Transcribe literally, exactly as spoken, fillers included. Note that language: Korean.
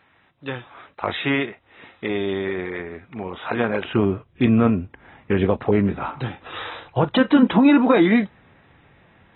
네. 다시 에, 뭐 살려낼 수 있는 여지가 보입니다. 네. 어쨌든 통일부가 일